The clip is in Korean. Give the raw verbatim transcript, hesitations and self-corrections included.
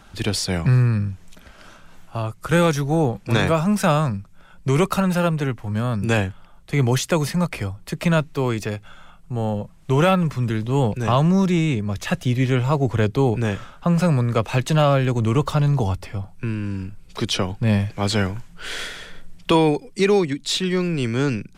드렸어요. 음. 아 그래가지고 뭔가 네. 항상 노력하는 사람들을 보면 네. 되게 멋있다고 생각해요. 특히나 또 이제 뭐 노래하는 분들도 네. 아무리 막 차트 일 위를 하고 그래도 네. 항상 뭔가 발전하려고 노력하는 것 같아요. 음, 그렇죠. 네, 맞아요. 또 일오칠육님은